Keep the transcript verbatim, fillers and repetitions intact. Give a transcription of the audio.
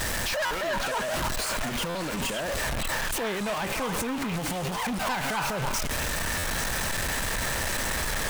You killing them, Jet? Wait, no, I killed three people before that round.